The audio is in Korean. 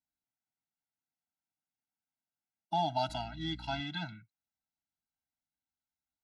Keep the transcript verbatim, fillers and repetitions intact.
어, 맞아. 이 과일은